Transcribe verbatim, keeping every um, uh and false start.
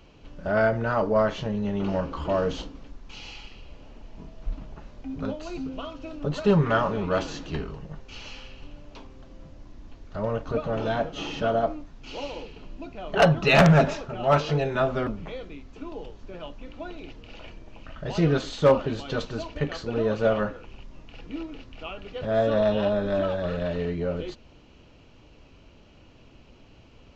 I'm not watching any more Cars. Let's let's do Mountain Rescue. I want to click on that. Shut up. God damn it! I'm watching another. I see the soap is just as pixely as ever. Yeah, yeah, yeah, yeah, yeah, here you go. It's